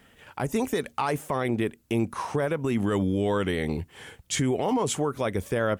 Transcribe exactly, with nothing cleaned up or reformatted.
I think that I find it incredibly rewarding to almost work like a therapist